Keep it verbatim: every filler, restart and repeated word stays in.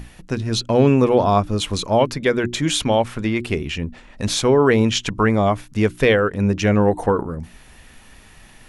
that his own little office was altogether too small for the occasion, and so arranged to bring off the affair in the general courtroom.